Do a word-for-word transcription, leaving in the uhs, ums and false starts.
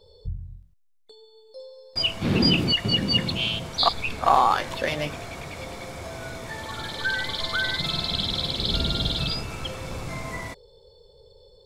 Oh, oh it's raining.